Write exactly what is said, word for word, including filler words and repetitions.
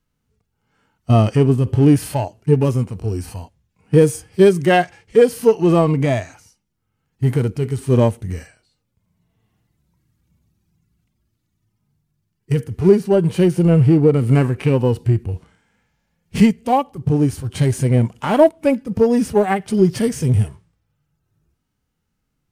Uh, it was the police fault. It wasn't the police fault. His his guy his foot was on the gas. He could have took his foot off the gas. If the police wasn't chasing him, he would have never killed those people. He thought the police were chasing him. I don't think the police were actually chasing him.